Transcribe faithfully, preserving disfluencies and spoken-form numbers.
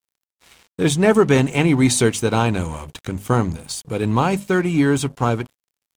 There's never been any research that I know of to confirm this, but in my thirty years of private